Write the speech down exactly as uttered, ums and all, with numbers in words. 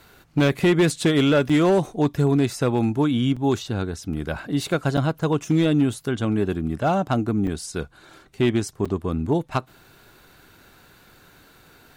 네, 케이비에스 제일 라디오 오태훈의 시사본부 이 부 시작하겠습니다. 이 시각 가장 핫하고 중요한 뉴스들 정리해드립니다. 방금 뉴스 케이비에스 보도본부 박